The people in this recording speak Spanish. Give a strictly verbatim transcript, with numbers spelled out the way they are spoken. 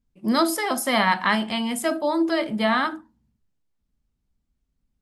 No sé, o sea, a- en ese punto ya